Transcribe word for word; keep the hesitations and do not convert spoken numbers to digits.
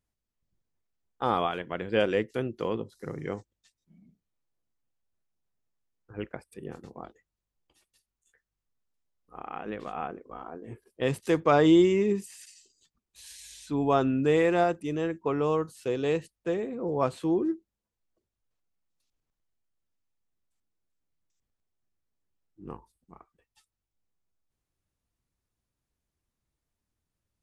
Ah, vale, varios dialectos en todos, creo yo. Es el castellano, vale. Vale, vale, vale. Este país, su bandera tiene el color celeste o azul. No, vale.